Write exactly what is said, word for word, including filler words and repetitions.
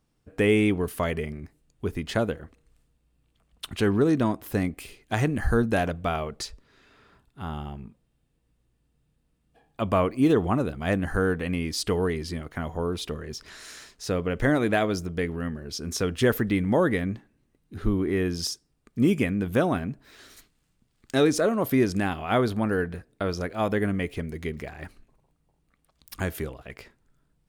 they were fighting with each other, which I really don't think, I hadn't heard that about, um, about either one of them. I hadn't heard any stories, you know, kind of horror stories. So, but apparently that was the big rumors. And so Jeffrey Dean Morgan, who is Negan, the villain, at least I don't know if he is now. I always wondered, I was like, oh, they're going to make him the good guy. I feel like,